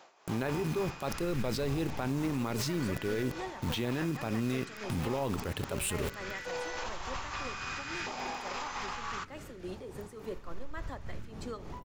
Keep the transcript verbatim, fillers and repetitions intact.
नवी दो पत बज़ाहिर पन्ने मर्जी मिटाई जैनन पन्ने ब्लॉग पे तबसरो xử lý để Dương Siêu Việt có nước mắt thật tại phim trường.